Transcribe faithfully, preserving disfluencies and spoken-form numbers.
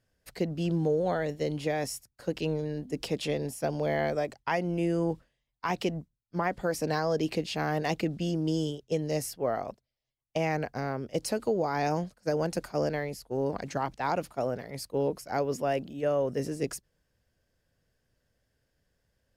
could be more than just cooking in the kitchen somewhere. Like, I knew I could, my personality could shine. I could be me in this world. And um, it took a while because I went to culinary school. I dropped out of culinary school because I was like, yo, this is expensive.